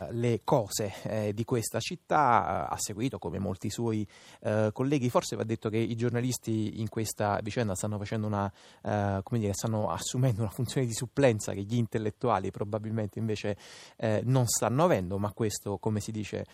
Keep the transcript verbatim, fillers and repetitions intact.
le cose eh, di questa città, ha seguito come molti suoi eh, colleghi. Forse va detto che i giornalisti in questa vicenda stanno facendo una eh, come dire, stanno assumendo una funzione di supplenza che gli intellettuali probabilmente invece eh, non stanno avendo, ma questo, come si dice